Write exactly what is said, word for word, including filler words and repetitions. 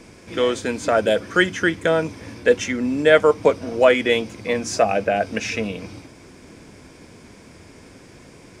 goes inside that pre-treat gun, that you never put white ink inside that machine.